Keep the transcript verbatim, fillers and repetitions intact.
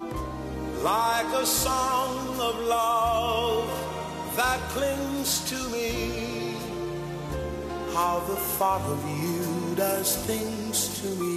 Like a song of love that clings to me, how the thought of you does things to me.